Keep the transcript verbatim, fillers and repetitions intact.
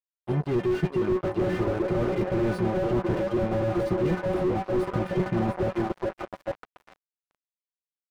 Индия решительно поддерживает роль и полезную работу региональных субъектов в постконфликтном этапе.